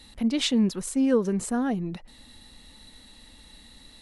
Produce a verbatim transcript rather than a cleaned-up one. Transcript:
Conditions were sealed and signed.